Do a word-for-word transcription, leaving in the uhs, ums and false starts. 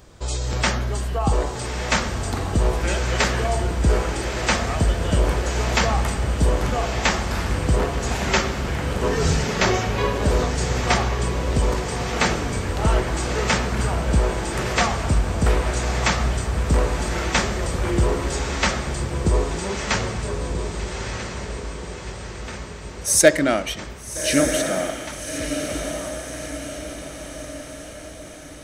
Second option, jump start.